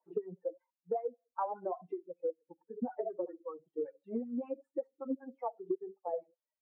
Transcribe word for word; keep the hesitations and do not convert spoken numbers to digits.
doing stuff. They are not duplicatable because not everybody's going to do it. So you need systems and strategies in place